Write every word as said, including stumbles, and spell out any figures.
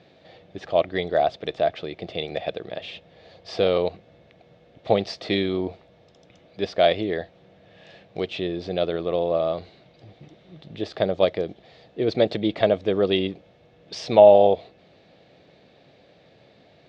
It's called green grass, but it's actually containing the heather mesh. So points to this guy here, which is another little, uh, just kind of like a, it was meant to be kind of the really small